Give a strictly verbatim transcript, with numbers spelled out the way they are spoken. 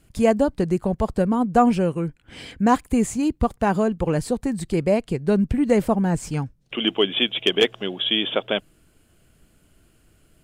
qui adoptent des comportements dangereux. Marc Tessier, porte-parole pour la Sûreté du Québec, donne plus d'informations. Tous les policiers du Québec, mais aussi certains